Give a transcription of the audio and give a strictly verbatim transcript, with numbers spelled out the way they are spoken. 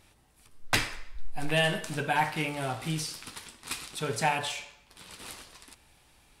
And then the backing uh, piece to attach